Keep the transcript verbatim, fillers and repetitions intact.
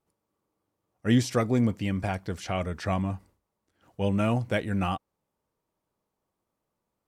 Are you struggling with the impact of childhood trauma? Well, know that you're not